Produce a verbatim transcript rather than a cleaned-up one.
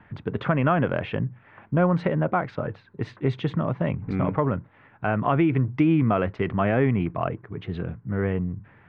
But the twenty-niner version, no one's hitting their backsides. It's it's just not a thing. It's mm. not a problem. Um, I've even demulleted my own e-bike, which is a Marin